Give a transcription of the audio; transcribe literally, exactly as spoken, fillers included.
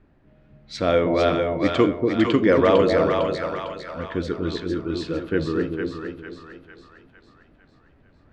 So um, we took we took our rowers out because it was it was uh, February.